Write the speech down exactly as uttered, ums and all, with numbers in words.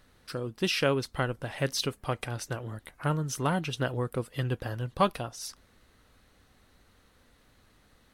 This show is part of the Head Stuff Podcast Network, Ireland's largest network of independent podcasts.